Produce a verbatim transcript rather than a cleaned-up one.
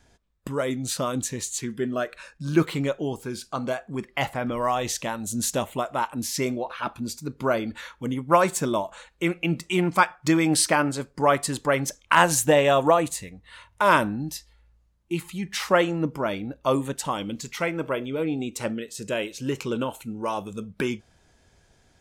brain scientists who've been like looking at authors under with f M R I scans and stuff like that and seeing what happens to the brain when you write a lot. In, in, in fact, doing scans of writers' brains as they are writing. And if you train the brain over time, and to train the brain, you only need ten minutes a day. It's little and often rather than big